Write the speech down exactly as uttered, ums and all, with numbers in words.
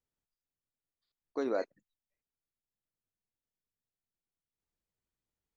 कोई बात